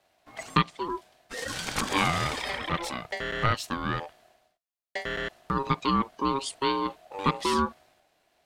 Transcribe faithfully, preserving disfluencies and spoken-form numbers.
That's it. That's the rule.